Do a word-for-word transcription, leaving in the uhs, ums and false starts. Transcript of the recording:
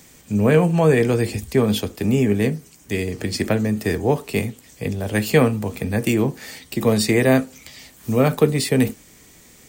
nuevos modelos de gestión sostenible, de, principalmente de bosque en la región, bosques nativos, que considera nuevas condiciones